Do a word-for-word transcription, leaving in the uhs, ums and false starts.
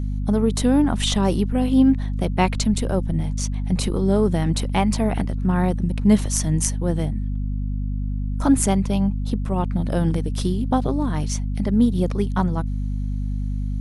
On the return of Shah Ibrahim, they begged him to open it and to allow them to enter and admire the magnificence within. Consenting, he brought not only the key but a light and immediately unlocked